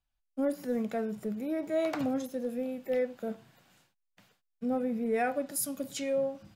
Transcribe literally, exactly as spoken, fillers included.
Можете да ми казвате видео, можете да видите нови видеа, които съм качил.